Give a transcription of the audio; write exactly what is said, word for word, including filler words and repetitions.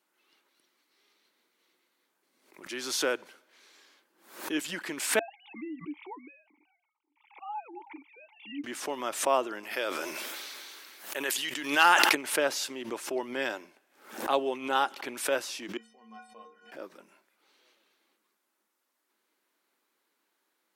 Well, Jesus said, if you confess before my Father in heaven, and if you do not confess me before men, I will not confess you before my Father in heaven.